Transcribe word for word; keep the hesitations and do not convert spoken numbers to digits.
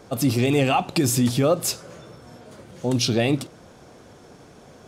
Hat sich René Rapp gesichert. Und Schrenk